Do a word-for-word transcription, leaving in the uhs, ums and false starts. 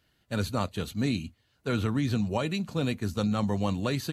And it's not just me. There's a reason Whiting Clinic is the number one LASIK